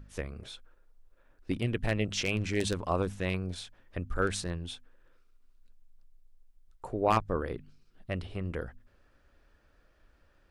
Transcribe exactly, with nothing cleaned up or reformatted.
things. The independent changes of other things and persons cooperate and hinder.